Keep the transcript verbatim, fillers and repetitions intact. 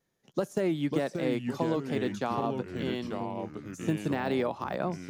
Let's say you Let's get say a you co-located get a job, co-located in, job in Cincinnati, Ohio.